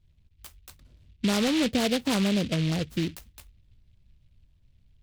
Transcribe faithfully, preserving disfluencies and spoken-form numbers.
Mamanmu ta dafa mana ɗanwake.